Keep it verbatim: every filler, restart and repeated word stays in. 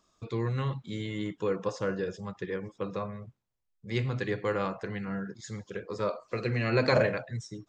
turno y poder pasar ya esa materia. Me faltan diez materias para terminar el semestre, o sea, para terminar la carrera en sí.